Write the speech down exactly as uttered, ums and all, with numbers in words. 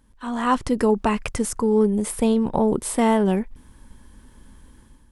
I'll have to go back to school in the same old sailor.